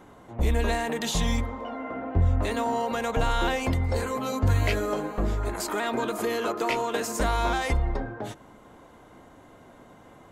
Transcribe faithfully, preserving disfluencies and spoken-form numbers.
In the land of the sheep, in the home of the blind, little blue pill, and I scramble to fill up the hole that's inside.